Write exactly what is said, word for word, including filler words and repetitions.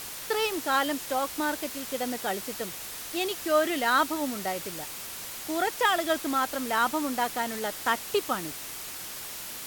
ഇത്രയും കാലം സ്റ്റോക്ക് മാർക്കറ്റിൽ കിടന്ന് കളിച്ചിട്ടും എനിക്കൊരു ലാഭവും ഉണ്ടായിട്ടില്ല. കുറച്ചാളുകൾക്ക് മാത്രം ലാഭമുണ്ടാക്കാനുള്ള തട്ടിപ്പാണിത്.